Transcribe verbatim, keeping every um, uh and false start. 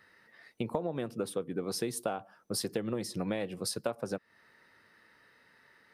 Em qual momento da sua vida você está? Você terminou o ensino médio? Você está fazendo